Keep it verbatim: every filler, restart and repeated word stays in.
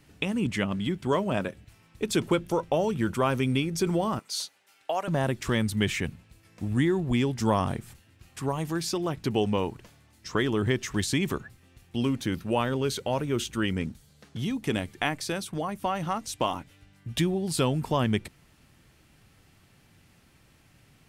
any job you throw at it. It's equipped for all your driving needs and wants. Automatic transmission, rear-wheel drive, driver selectable mode, trailer hitch receiver, Bluetooth wireless audio streaming, Uconnect access Wi-Fi hotspot, dual zone climate